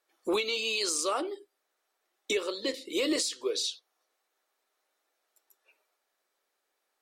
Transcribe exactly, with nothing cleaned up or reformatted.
Win iyi-yeẓẓan iɣellet yal aseggas.